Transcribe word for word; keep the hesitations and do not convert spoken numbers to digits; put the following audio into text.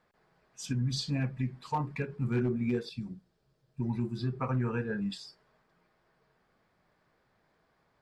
Celui-ci implique trente-quatre nouvelles obligations, dont je vous épargnerai la liste.